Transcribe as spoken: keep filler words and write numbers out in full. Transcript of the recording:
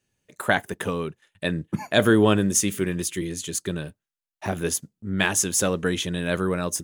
crack the code, and everyone in the seafood industry is just gonna have this massive celebration, and everyone else